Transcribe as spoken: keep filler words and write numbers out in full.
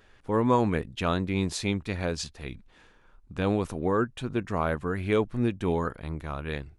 For a moment, John Dean seemed to hesitate. Then, with a word to the driver, he opened the door and got in.